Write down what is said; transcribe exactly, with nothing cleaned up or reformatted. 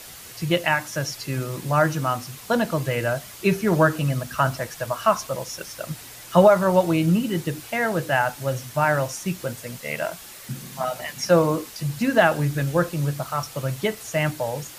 to get access to large amounts of clinical data if you're working in the context of a hospital system. However, what we needed to pair with that was viral sequencing data. Um, and so to do that, we've been working with the hospital to get samples